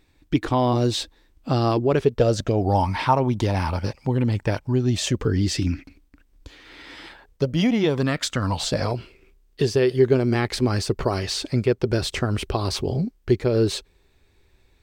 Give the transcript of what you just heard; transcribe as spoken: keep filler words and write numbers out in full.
because uh, what if it does go wrong? How do we get out of it? We're going to make that really super easy. The beauty of an external sale is that you're going to maximize the price and get the best terms possible, because